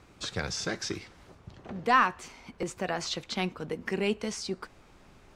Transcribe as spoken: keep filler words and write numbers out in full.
It's kind of sexy. That is Taras Shevchenko, the greatest you